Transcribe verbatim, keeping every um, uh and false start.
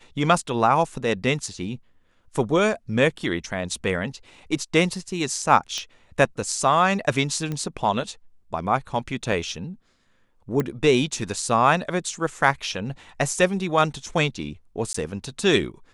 you must allow for their density, for were Mercury transparent, its density is such that the sign of incidence upon it, by my computation, would be to the sign of its refraction as seventy-one to twenty or seven to two,